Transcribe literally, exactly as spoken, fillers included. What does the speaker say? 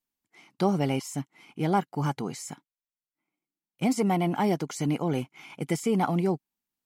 tohveleissa ja larkkuhatuissa. Ensimmäinen ajatukseni oli, että siinä on joukko